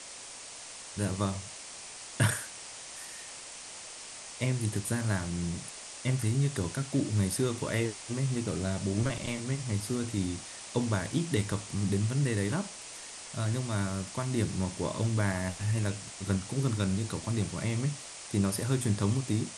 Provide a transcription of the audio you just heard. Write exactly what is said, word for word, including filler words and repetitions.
Dạ vâng. Em thì thực ra là em thấy như kiểu các cụ ngày xưa của em ấy, như kiểu là bố mẹ em ấy ngày xưa thì ông bà ít đề cập đến vấn đề đấy lắm. Ờ, nhưng mà quan điểm mà của ông bà hay là gần cũng gần gần như kiểu quan điểm của em ấy thì nó sẽ hơi truyền thống một tí.